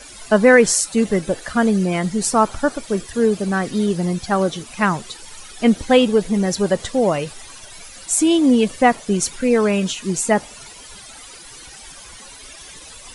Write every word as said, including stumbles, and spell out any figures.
a very stupid but cunning man who saw perfectly through the naive and intelligent Count, and played with him as with a toy. Seeing the effect these prearranged recep